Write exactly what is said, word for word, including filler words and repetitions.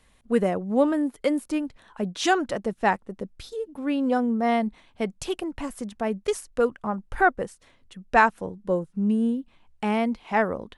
With a woman's instinct, I jumped at the fact that the pea-green young man had taken passage by this boat on purpose to baffle both me and Harold.